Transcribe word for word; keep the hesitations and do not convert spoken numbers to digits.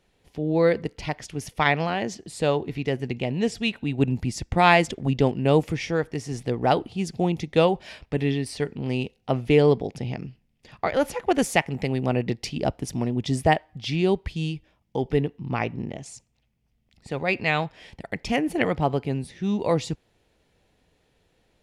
before the text was finalized. So if he does it again this week, we wouldn't be surprised. We don't know for sure if this is the route he's going to go, but it is certainly available to him. All right, let's talk about the second thing we wanted to tee up this morning, which is that G O P open-mindedness. So right now, there are ten Senate Republicans who are supporting